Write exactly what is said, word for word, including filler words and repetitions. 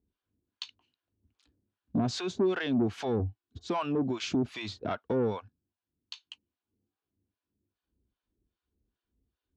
Na so so rain go fall, sun no go show face at all.